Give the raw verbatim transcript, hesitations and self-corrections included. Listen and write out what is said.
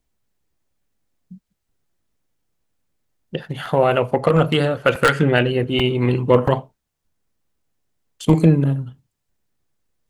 يعني هو لو فكرنا فيها فالفئات المالية دي من بره، بس ممكن